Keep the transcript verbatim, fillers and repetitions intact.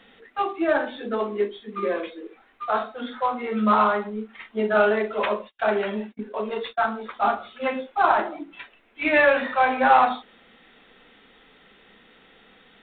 Kto pierwszy do mnie przybierze? Pastuszkowie mali, niedaleko od stajenki, z owieczkami spać nie spali. Wielka jaś